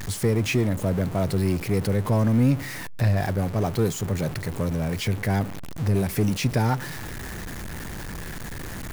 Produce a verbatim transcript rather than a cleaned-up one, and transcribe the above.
Sferici, nel quale abbiamo parlato di creator economy, eh, abbiamo parlato del suo progetto che è quello della ricerca della felicità.